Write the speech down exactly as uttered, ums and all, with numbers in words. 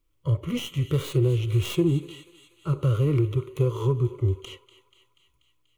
En plus du personnage de Sonic, apparaît le Docteur Robotnik.